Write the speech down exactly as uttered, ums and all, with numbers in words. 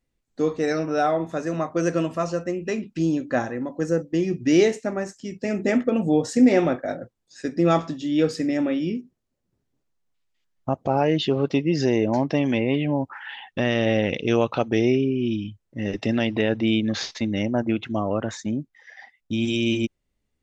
Tô querendo dar um, fazer uma coisa que eu não faço já tem um tempinho, cara. É uma coisa meio besta, mas que tem um tempo que eu não vou. Cinema, cara. Você tem o hábito de ir ao cinema aí? Rapaz, eu vou te dizer, ontem mesmo eh, eu acabei eh, tendo a ideia de ir no cinema de última hora, assim,